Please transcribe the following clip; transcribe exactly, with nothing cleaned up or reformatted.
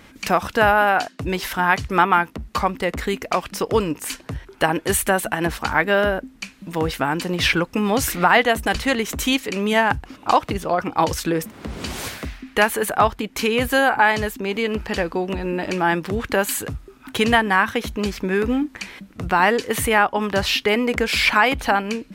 Tochter mich fragt, Mama, kommt der Krieg auch zu uns? Dann ist das eine Frage, wo ich wahnsinnig schlucken muss, weil das natürlich tief in mir auch die Sorgen auslöst. Das ist auch die These eines Medienpädagogen in, in meinem Buch, dass Kinder Nachrichten nicht mögen, weil es ja um das ständige Scheitern